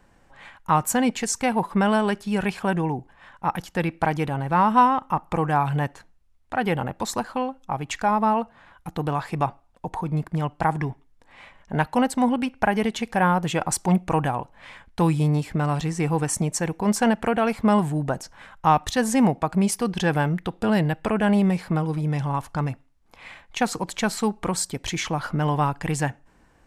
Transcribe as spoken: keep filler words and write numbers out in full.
A ceny českého chmele letí rychle dolů. A ať tedy praděda neváhá a prodá hned. Praděda neposlechl a vyčkával a to byla chyba. Obchodník měl pravdu. Nakonec mohl být pradědeček rád, že aspoň prodal. To jiní chmelaři z jeho vesnice dokonce neprodali chmel vůbec a přes zimu pak místo dřevem topili neprodanými chmelovými hlávkami. Čas od času prostě přišla chmelová krize.